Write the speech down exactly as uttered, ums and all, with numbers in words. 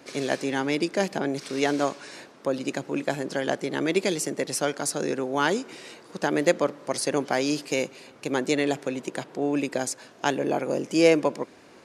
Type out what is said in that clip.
En Latinoamérica estaban estudiando políticas públicas dentro de Latinoamérica, les interesó el caso de Uruguay, justamente por, por ser un país que, que mantiene las políticas públicas a lo largo del tiempo. Por,